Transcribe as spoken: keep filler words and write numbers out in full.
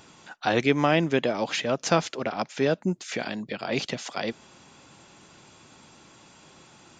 Allgemein wird er auch scherzhaft oder abwertend für einen Bereich der Freiwilligen